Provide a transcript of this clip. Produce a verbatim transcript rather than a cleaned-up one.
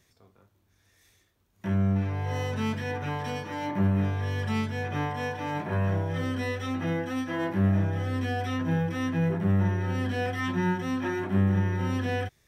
istota.